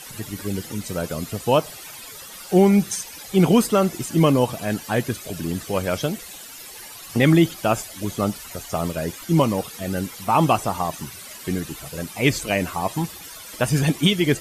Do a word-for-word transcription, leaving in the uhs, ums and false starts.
wird gegründet und so weiter und so fort. Und in Russland ist immer noch ein altes Problem vorherrschend, nämlich, dass Russland, das Zarenreich, immer noch einen Warmwasserhafen benötigt hat, einen eisfreien Hafen. Das ist ein ewiges